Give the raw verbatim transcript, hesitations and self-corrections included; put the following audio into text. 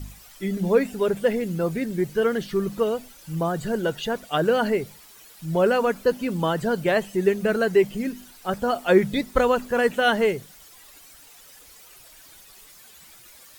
इनव्हॉइसवरचं हे नवीन वितरण शुल्क माझ्या लक्षात आलं आहे. मला वाटतं की माझ्या गॅस सिलेंडरला देखील आता ऐटीत प्रवास करायचा आहे.